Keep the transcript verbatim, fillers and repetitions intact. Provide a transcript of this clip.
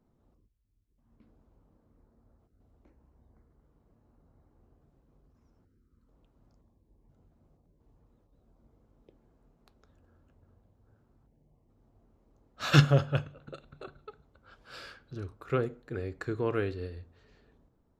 그죠. 그러 네 그거를 이제